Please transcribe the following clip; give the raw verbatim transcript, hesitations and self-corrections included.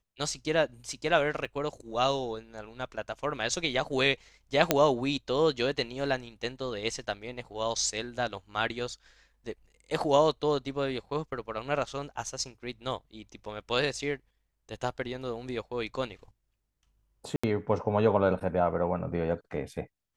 No siquiera, ni siquiera haber recuerdo jugado en alguna plataforma. Eso que ya jugué, ya he jugado Wii y todo. Yo he tenido la Nintendo D S también. He jugado Zelda, los Marios. de- he jugado todo tipo de videojuegos, pero por alguna razón Assassin's Creed no. Y tipo, me puedes decir, te estás perdiendo de un videojuego icónico. Sí, pues como yo con lo del G T A, pero bueno, tío, yo qué sé.